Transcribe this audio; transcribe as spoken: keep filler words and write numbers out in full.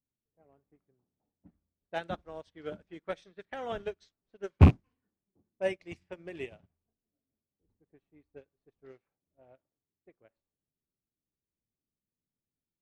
Caroline, if you can stand up and I'll ask you a few questions. If Caroline looks sort of vaguely familiar, it's because she's the sister of uh, Dick West.